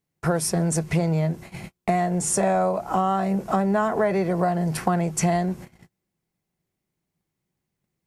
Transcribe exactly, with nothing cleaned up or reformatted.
person's opinion. And so I'm, I'm not ready to run in twenty ten.